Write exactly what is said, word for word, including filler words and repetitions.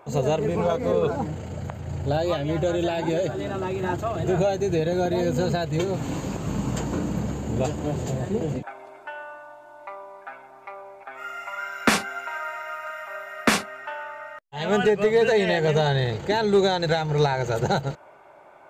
दस हजार बिरुवाको लागि हामी डरी लाग्यो है दुःख यति धेरै गरिएको छ साथी हो ल हामी त्यतिकै त हिँडेको त अनि कहाँ लुगा अनि राम्रो लाग्छ त